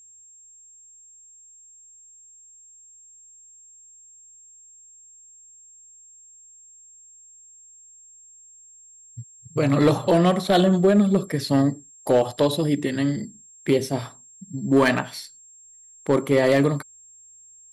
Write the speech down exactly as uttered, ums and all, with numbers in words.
Bueno, los Honor salen buenos los que son costosos y tienen piezas buenas, porque hay algunos